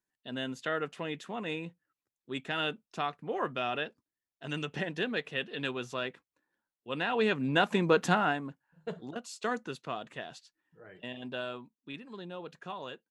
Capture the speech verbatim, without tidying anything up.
And then the start of twenty twenty, we kind of talked more about it. And then the pandemic hit, and it was like, well, now we have nothing but time. Let's start this podcast. Right. And uh, we didn't really know what to call it.